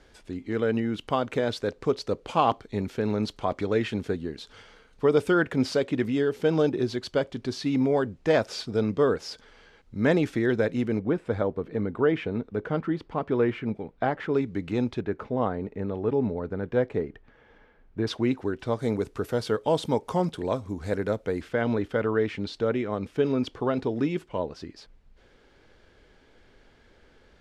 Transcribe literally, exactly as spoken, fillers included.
the Yle News podcast that puts the pop in Finland's population figures. For the third consecutive year, Finland is expected to see more deaths than births. Many fear that even with the help of immigration, the country's population will actually begin to decline in a little more than a decade. This week, we're talking with Professor Osmo Kontula, who headed up a Family Federation study on Finland's parental leave policies.